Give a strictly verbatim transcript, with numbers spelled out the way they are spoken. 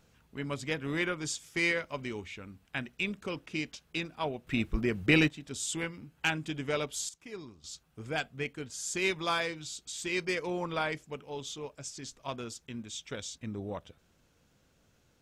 We must get rid of this fear of the ocean and inculcate in our people the ability to swim and to develop skills that they could save lives, save their own life, but also assist others in distress in the water.